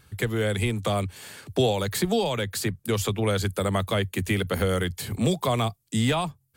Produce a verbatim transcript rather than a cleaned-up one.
kevyeen hintaan puoleksi vuodeksi, jossa tulee sitten nämä kaikki tilpehöörit mukana ja